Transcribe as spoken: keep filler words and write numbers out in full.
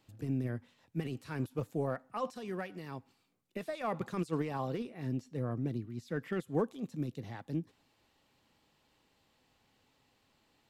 been there many times before. I'll tell you right now, if A R becomes a reality, and there are many researchers working to make it happen,